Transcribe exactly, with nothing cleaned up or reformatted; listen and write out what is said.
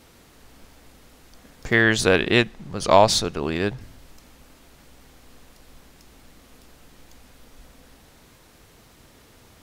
appears that it was also deleted.